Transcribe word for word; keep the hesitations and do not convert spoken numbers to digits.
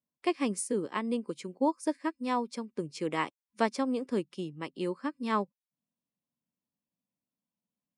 Cách hành xử an ninh của Trung Quốc rất khác nhau trong từng triều đại và trong những thời kỳ mạnh yếu khác nhau.